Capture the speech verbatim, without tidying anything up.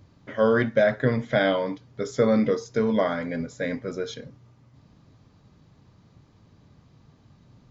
hurried back and found the cylinder still lying in the same position.